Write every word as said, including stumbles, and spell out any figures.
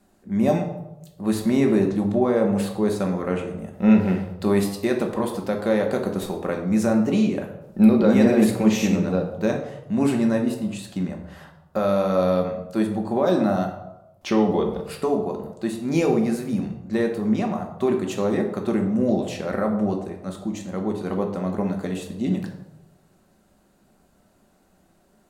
Мем высмеивает любое мужское самовыражение. Угу. То есть это просто такая, как это слово правильно, мизандрия, ну, да, ненависть к мужчинам, да. Да? Мужененавистнический мем. Э, то есть буквально... Что угодно. Что угодно. То есть неуязвим для этого мема только человек, который молча работает на скучной работе, зарабатывает там огромное количество денег.